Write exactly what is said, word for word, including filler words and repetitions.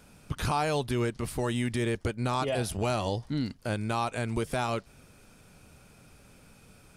Kyle do it before you did it, but not yeah. as well, mm. and not and without